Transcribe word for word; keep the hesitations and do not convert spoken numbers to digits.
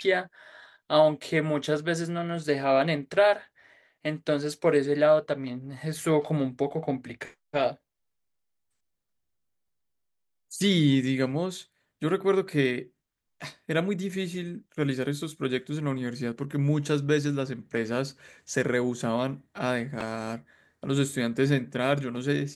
reliquia, aunque muchas veces no nos dejaban entrar. Entonces por ese lado también estuvo como un poco complicado. Sí, digamos, yo recuerdo que era muy difícil realizar estos proyectos en la universidad porque muchas veces las empresas se rehusaban a dejar a los estudiantes entrar. Yo no sé